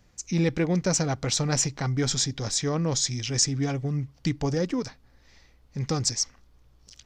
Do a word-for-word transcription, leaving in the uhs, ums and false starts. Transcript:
y le preguntas a la persona si cambió su situación o si recibió algún tipo de ayuda. Entonces,